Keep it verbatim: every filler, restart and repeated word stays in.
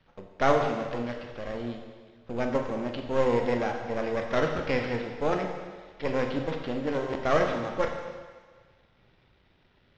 octavos y no tenga que estar ahí jugando con un equipo de, de, la, de la Libertadores, porque se supone que los equipos que vienen de los Libertadores son más fuertes.